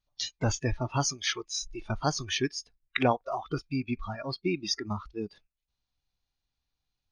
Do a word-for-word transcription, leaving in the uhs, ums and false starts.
dass der Verfassungsschutz die Verfassung schützt, glaubt auch, dass Babybrei aus Babys gemacht wird.